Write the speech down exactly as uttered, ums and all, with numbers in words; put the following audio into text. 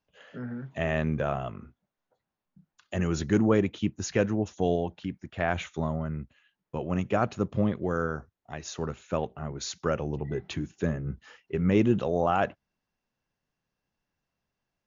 Mm-hmm. And, um, and it was a good way to keep the schedule full, keep the cash flowing. But when it got to the point where I sort of felt I was spread a little bit too thin, it made it a lot